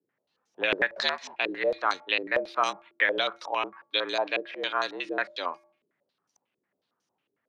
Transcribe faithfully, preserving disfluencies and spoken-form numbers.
Le retrait agit dans les mêmes formes que l'octroi de la naturalisation.